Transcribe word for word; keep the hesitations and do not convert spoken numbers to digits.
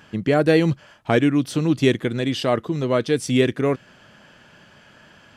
Օլիմպիադայում հարյուր ութսունութ երկրների շարքում նվաճեց երկրորդ